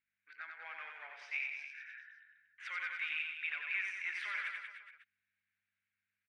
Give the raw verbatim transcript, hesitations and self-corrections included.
was number one overall seeds. Sort of the, you know, his his sort of